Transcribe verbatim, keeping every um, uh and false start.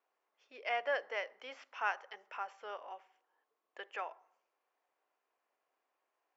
He added that this part and parcel of the job.